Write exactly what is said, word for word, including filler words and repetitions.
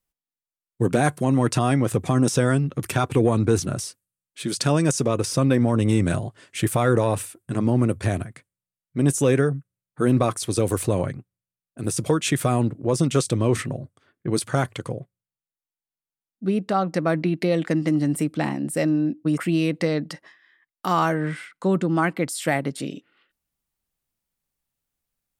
We're back one more time with Aparna Saran of Capital One Business. She was telling us about a Sunday morning email she fired off in a moment of panic. Minutes later, her inbox was overflowing, and the support she found wasn't just emotional, it was practical. We talked about detailed contingency plans, and we created our go-to-market strategy.